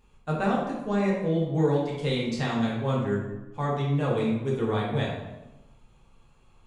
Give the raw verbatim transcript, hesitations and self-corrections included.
About the quiet old world decaying town I wondered, hardly knowing whither I went.